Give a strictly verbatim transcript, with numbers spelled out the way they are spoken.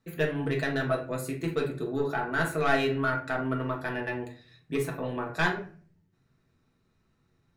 dan memberikan dampak positif bagi tubuh, karena selain makan menu makanan yang biasa kamu makan,